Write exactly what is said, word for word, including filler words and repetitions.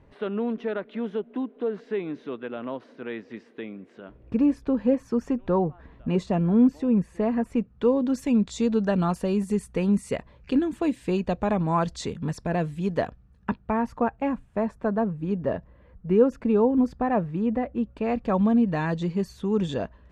Questo annuncio era chiuso tutto il senso della nostra esistenza. Cristo ressuscitou. Neste anúncio encerra-se todo o sentido da nossa existência, que não foi feita para a morte, mas para a vida. A Páscoa é a festa da vida. Deus criou-nos para a vida e quer que a humanidade ressurja.